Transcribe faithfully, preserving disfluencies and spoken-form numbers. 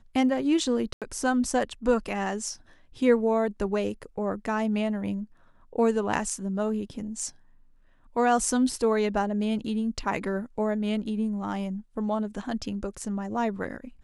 and I usually took some such book as Hereward the Wake, or Guy Mannering, or The Last of the Mohicans, or else some story about a man-eating tiger or a man-eating lion from one of the hunting books in my library.